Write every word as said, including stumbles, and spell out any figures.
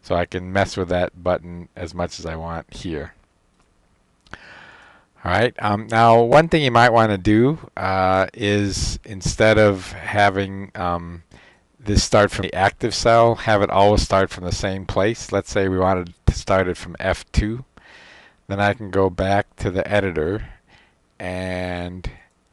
So I can mess with that button as much as I want here. All right. Um, now, one thing you might want to do uh, is instead of having um, this start from the active cell, have it always start from the same place. Let's say we wanted to start it from F two. Then I can go back to the editor and